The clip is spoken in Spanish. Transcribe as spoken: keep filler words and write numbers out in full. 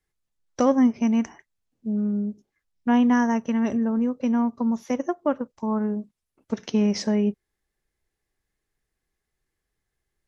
todo en general. Mm, no hay nada que no me- lo único que no como cerdo por, por, porque soy